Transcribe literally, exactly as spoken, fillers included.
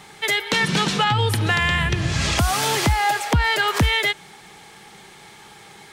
Mister Postman.